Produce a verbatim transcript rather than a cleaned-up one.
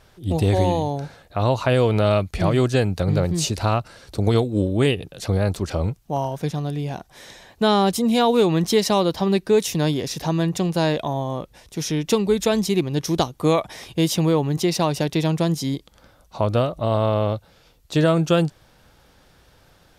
以蝶可以、哦、然后还有呢朴佑镇等等其他、嗯、总共有五位成员组成。哇，非常的厉害。那今天要为我们介绍的他们的歌曲呢，也是他们正在呃就是正规专辑里面的主打歌，也请为我们介绍一下这张专辑。好的，呃这张专